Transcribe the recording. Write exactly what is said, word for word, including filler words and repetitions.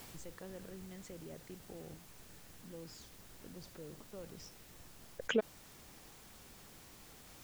En ese caso el régimen sería tipo los, los productores. Claro.